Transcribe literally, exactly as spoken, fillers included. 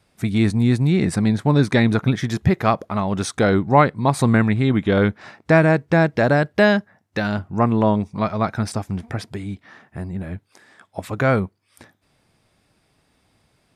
for years and years and years. I mean, it's one of those games I can literally just pick up and I'll just go, right, muscle memory, here we go, da da da da da da da, run along, like all that kind of stuff, and press B, and you know, off I go.